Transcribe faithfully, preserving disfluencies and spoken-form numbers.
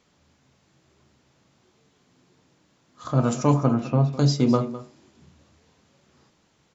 Хорошо, хорошо, спасибо.